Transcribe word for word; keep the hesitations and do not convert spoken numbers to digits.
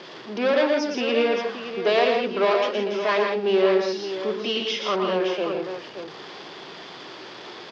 During his period, there he brought in Frank Mears to teach under him.